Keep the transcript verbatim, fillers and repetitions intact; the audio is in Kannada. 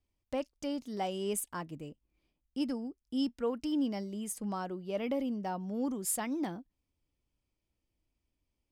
ಪೆಕ್ಟೇಟ್ ಲೈಏಸ್ ಆಗಿದೆ, ಇದು ಈ ಪ್ರೋಟೀನಿನಲ್ಲಿ ಸುಮಾರು ಎರಡರಿಂದ ಮೂರು ಸಣ್ಣ